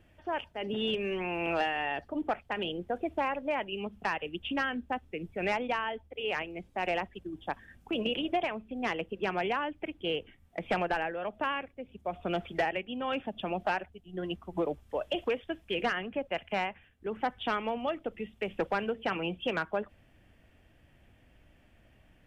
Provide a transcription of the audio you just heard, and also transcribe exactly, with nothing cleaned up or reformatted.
sorta di mh, eh, comportamento che serve a dimostrare vicinanza, attenzione agli altri, a innestare la fiducia. Quindi ridere è un segnale che diamo agli altri che eh, siamo dalla loro parte, si possono fidare di noi, facciamo parte di un unico gruppo, e questo spiega anche perché lo facciamo molto più spesso quando siamo insieme a qualcuno